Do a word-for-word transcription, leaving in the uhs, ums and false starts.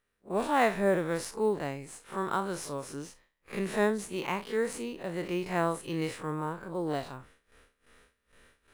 What I have heard of her school days from other sources confirms the accuracy of the details in this remarkable letter.